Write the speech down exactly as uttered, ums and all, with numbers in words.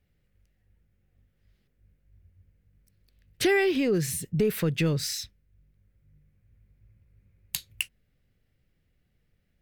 Terre Hills dey for Jos.